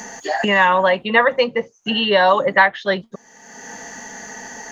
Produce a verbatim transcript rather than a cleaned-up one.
You know, like you never think the C E O is actually